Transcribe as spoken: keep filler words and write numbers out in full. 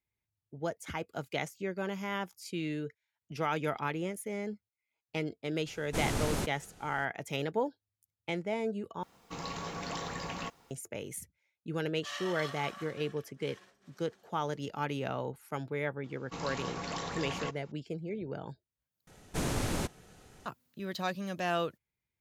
what type of guests you're going to have to draw your audience in and, and make sure that those guests are attainable. And then you also space. You want to make sure that you're able to get good quality audio from wherever you're recording to make sure that we can hear you well. You were talking about